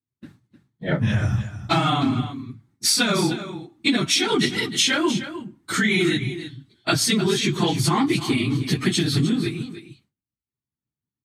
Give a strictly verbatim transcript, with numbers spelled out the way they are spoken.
Yeah. yeah. Um. So you know, Cho did. Cho created a single issue called Zombie King to pitch it as a movie.